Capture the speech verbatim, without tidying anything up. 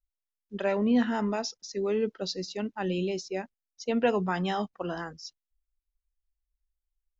Reunidas ambas, se vuelve procesión a la iglesia, siempre acompañados por la danza.